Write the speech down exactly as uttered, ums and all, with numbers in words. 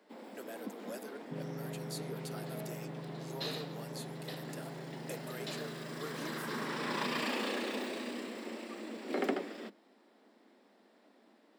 No matter the weather, emergency, or time of day, you're the ones who get it done. At Grainger, we're here for you.